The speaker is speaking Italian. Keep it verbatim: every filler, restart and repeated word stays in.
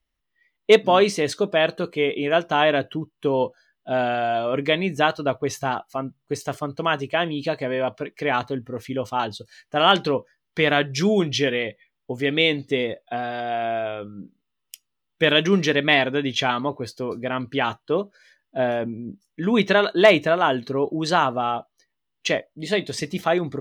E poi mm. si è scoperto che in realtà era tutto uh, organizzato da questa, fan- questa fantomatica amica che aveva pre- creato il profilo falso. Tra l'altro, per aggiungere ovviamente uh, per raggiungere merda, diciamo, questo gran piatto, uh, lui tra- lei tra l'altro usava, cioè di solito se ti fai un